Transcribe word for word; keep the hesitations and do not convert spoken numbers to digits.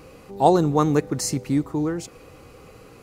All-in-one liquid C P U coolers